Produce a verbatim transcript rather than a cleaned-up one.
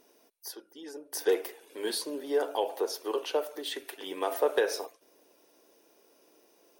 Zu diesem Zweck müssen wir auch das wirtschaftliche Klima verbessern.